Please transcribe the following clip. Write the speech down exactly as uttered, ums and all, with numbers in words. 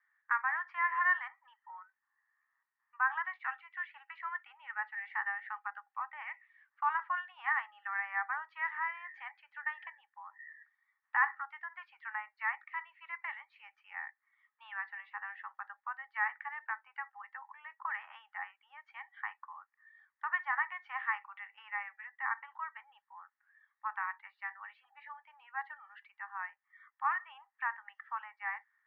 আবারও চেয়ার হারালেন নিপুণ। বাংলাদেশ চলচ্চিত্র শিল্পী সমিতি নির্বাচনের সাধারণ সম্পাদক পদের ফলাফল নিয়ে আইনি লড়াইয়ে আবারও চেয়ার হারিয়েছেন চিত্রনায়িকা নিপুণ। তার প্রতিদ্বন্দ্বী চিত্রনায়ক জায়েদ খানই ফিরে পেলেন সে চেয়ার। নির্বাচনের সাধারণ সম্পাদক পদে জায়েদ খানের প্রাপ্তিটা বৈধ উল্লেখ করে এই রায় দিয়েছেন হাইকোর্ট। তবে জানা গেছে হাইকোর্টের এই রায়ের বিরুদ্ধে আপিল করবেন নিপুণ। গত আঠাশ জানুয়ারি শিল্পী সমিতির নির্বাচন অনুষ্ঠিত হয়। পরদিন প্রাথমিক ফলে জায়েদ